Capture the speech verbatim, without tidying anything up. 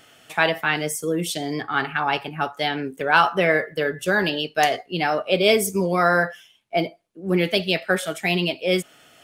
try to find a solution on how I can help them throughout their, their journey. But, you know, it is more, and when you're thinking of personal training, it is